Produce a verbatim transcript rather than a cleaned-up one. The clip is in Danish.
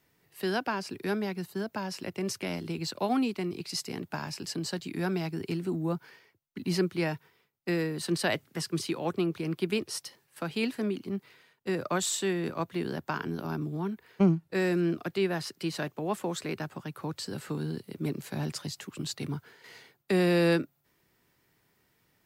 fædrebarsel, øremærket fædrebarsel, at den skal lægges oven i den eksisterende barsel, sådan så de øremærkede elleve uger ligesom bliver, øh, sådan så at, hvad skal man sige, ordningen bliver en gevinst for hele familien, øh, også øh, oplevet af barnet og af moren. Mm. Øhm, og det, var, det er så et borgerforslag, der på rekordtid har fået mellem fyrre og halvtreds tusind stemmer. Øh,